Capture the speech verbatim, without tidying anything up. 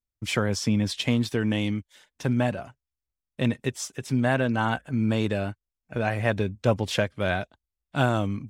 I'm sure has seen, has changed their name to Meta. And it's it's Meta, not Meta. I had to double check that. Um,